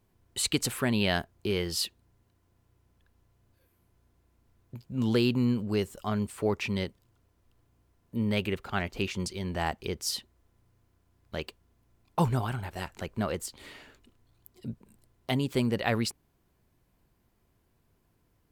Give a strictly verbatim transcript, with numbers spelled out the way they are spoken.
schizophrenia is laden with unfortunate negative connotations in that it's like, oh no, I don't have that. Like, no, it's anything that I re-